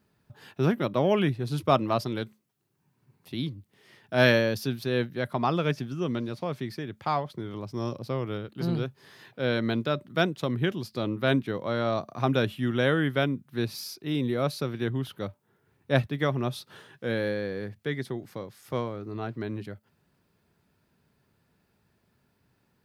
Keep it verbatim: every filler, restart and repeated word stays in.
Jeg synes ikke, den var dårlig. Jeg synes bare, den var sådan lidt fin. Uh, så, så jeg kom aldrig rigtig videre, men jeg tror, jeg fik set et par afsnit eller sådan noget, og så var det ligesom mm. det. Uh, men der vandt Tom Hiddleston, vandt jo, og jeg, ham der Hugh Laurie vandt, hvis egentlig også, så vil jeg huske. Ja, det gjorde han også. Uh, begge to for, for The Night Manager.